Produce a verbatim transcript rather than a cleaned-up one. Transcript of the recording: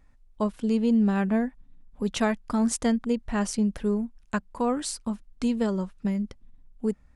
of living matter which are constantly passing through a course of development with